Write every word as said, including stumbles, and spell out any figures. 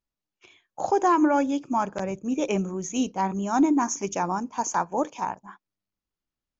خودم را یک مارگارت مید امروزی در میان نسل جوان تصور کردم.